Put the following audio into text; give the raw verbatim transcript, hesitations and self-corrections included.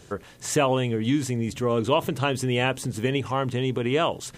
selling or using these drugs, oftentimes in the absence of any harm to anybody else.